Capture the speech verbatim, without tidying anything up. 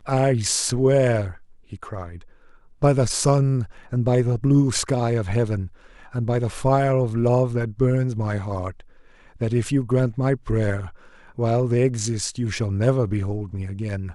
"I swear," he cried, "by the sun and by the blue sky of heaven, and by the fire of love that burns my heart, that if you grant my prayer, while they exist you shall never behold me again."